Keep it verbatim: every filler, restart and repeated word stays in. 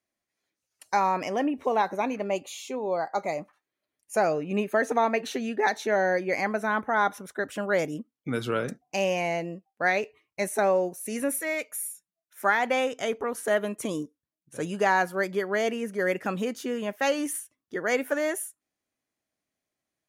Um, and let me pull out, because I need to make sure. Okay. So you need, first of all, make sure you got your, your Amazon Prime subscription ready. That's right. And right. And so season six, Friday, April seventeenth. So you guys re- get ready. Get ready to come hit you in your face. Get ready for this.